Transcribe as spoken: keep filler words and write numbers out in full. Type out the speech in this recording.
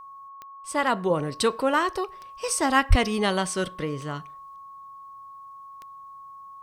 Sarà buono il cioccolato e sarà carina la sorpresa.